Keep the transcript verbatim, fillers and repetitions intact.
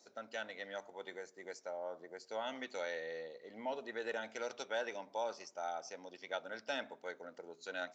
tanti anni che mi occupo di, questi, di, questo, di questo ambito e il modo di vedere anche l'ortopedica un po' si, sta, si è modificato nel tempo, poi con l'introduzione anche